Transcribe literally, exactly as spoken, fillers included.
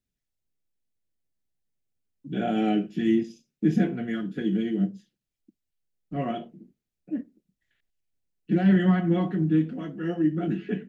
No, geez, this happened to me on T V once. All right. G'day everyone, welcome to Club for Everybody.